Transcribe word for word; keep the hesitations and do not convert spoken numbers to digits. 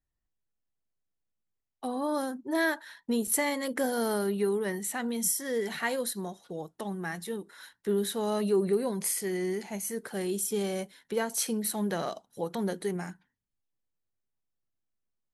哦，那你在那个游轮上面是还有什么活动吗？就比如说有游泳池，还是可以一些比较轻松的活动的，对吗？